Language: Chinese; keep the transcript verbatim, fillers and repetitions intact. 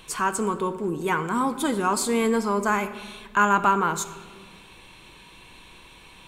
差这么多不一样。然后最主要是因为那时候在阿拉巴马。